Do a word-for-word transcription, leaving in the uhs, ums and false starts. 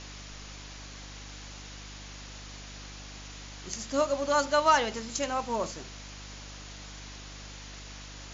если строго буду разговаривать, отвечай на вопросы.